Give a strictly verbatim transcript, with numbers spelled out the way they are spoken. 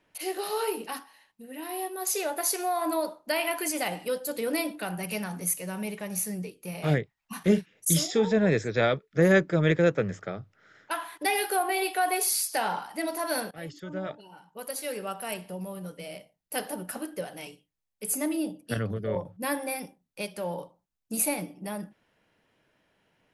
すごい。あ、羨ましい。私もあの、大学時代、よ、ちょっとよねんかんだけなんですけど、アメリカに住んでいて。はい。あ、え、一そ緒じゃないですか。じゃあ、大学アメリカだったんですか？あ、大学アメリカでした。でも多分、あ、一緒の方だ。が私より若いと思うので、た、多分被ってはない。え、ちなみに、なるいえっと、ほど。何年、えっと、にせん何、